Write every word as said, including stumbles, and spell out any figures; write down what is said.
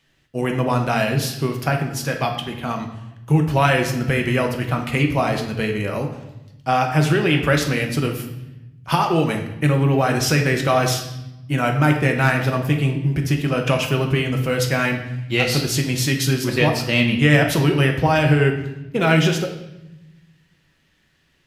or in the one days who have taken the step up to become good players in the B B L, to become key players in the B B L, uh, has really impressed me, and sort of heartwarming in a little way to see these guys, you know, make their names. And I'm thinking in particular Josh Philippe in the first game yes. for the Sydney Sixers. Was outstanding. Yeah, absolutely. A player who, you know, he's just